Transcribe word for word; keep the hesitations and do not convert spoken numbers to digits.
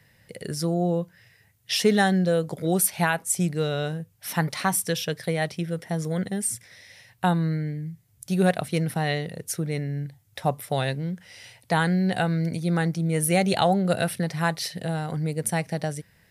so schillernde, großherzige, fantastische, kreative Person ist. Ähm, die gehört auf jeden Fall zu den Top-Folgen. Dann ähm, jemand, die mir sehr die Augen geöffnet hat äh, und mir gezeigt hat, dass ich